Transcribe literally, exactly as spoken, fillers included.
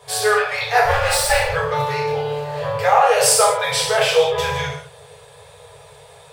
There would be ever the same group of people. God has something special to do